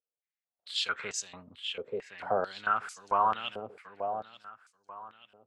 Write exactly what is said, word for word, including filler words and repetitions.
showcasing showcasing her enough or well enough or well enough or well enough.